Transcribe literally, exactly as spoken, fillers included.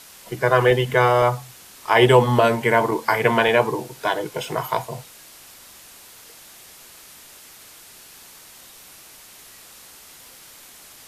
Capitán América, Iron Man, que era bru Iron Man era brutal el personajazo.